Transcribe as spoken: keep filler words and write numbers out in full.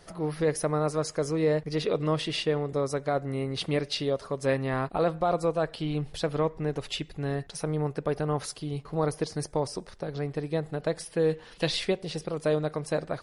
Jak sama nazwa wskazuje, gdzieś odnosi się do zagadnień śmierci i odchodzenia, ale w bardzo taki przewrotny, dowcipny, czasami Monty Pythonowski, humorystyczny sposób. Także inteligentne teksty też świetnie się sprawdzają na koncertach.